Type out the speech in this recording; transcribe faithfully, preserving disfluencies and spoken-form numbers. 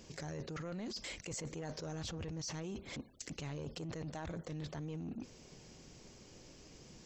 de turrones, que se tira toda la sobremesa ahí, que hay que intentar tener también